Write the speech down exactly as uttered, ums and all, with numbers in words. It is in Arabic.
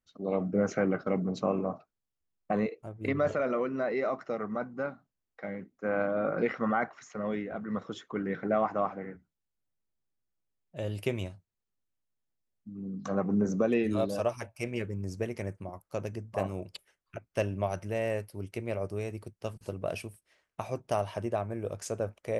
ربنا يسهل لك يا رب ان شاء الله. يعني ايه حبيبي. مثلا لو قلنا ايه اكتر ماده كانت آه، رخمه معاك في الثانويه قبل ما تخش الكليه؟ خليها واحده واحده كده. الكيمياء. مم، انا بالنسبه لي يعني هو ال- بصراحة الكيمياء بالنسبة لي كانت معقدة جدا، اه وحتى المعادلات والكيمياء العضوية دي كنت أفضل بقى أشوف أحط على الحديد أعمل له أكسدة